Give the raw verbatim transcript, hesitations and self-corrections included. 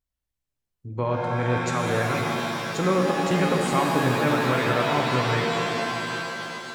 बहुत मेरे अच्छा हो जाएगा। चलो तब ठीक है, तब शाम को मिलते हैं, मैं तुम्हारे घर आता हूँ, फिर हम एक